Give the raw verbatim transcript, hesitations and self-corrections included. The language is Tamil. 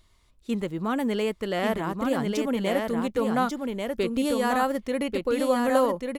இந்த விமான நிலையத்துல ராத்திரி அஞ்சு மணி நேரம் தூங்கிட்டோம்னா பெட்டியை யாராவது திருடிட்டு போயிடுவாங்களோ?